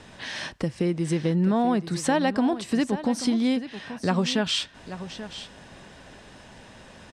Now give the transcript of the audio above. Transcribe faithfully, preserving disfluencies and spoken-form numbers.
Tu as fait des événements et tout ça. Là, comment tu faisais pour concilier la recherche ?